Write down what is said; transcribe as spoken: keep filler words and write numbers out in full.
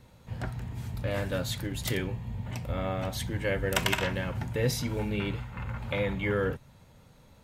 and uh, screws too. Uh, screwdriver I don't need right now. This you will need, and your